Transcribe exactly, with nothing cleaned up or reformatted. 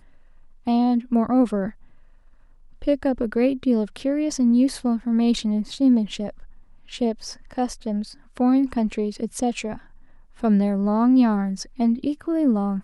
and, moreover, pick up a great deal of curious and useful information in seamanship, ships, customs, foreign countries, et cetera, from their long yarns and equally long